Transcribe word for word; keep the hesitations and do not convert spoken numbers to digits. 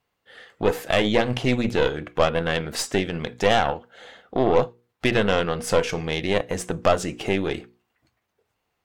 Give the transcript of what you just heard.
with a young Kiwi dude by the name of Stephen McDowell, or better known on social media as the Buzzy Kiwi.